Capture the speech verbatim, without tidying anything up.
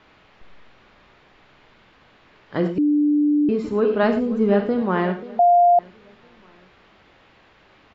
А здесь свой праздник девятое мая.